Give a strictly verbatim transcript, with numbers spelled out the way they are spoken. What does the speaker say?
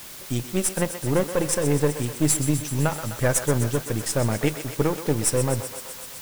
એકવીસ અને પૂરક પરીક્ષા બે હજાર એકવીસ સુધી જૂના અભ્યાસક્રમ મુજબ પરીક્ષા માટે ઉપરોક્ત વિષયમાં